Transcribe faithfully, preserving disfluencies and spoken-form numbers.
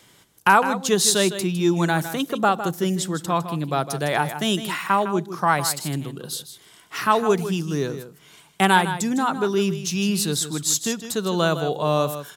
I would just say to you, when I think about the things we're talking about today, I think, how would Christ handle this? How would he live? And I do not believe Jesus would stoop to the level of